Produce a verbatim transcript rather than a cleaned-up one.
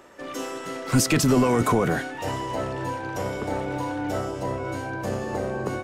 Let's get to the lower quarter.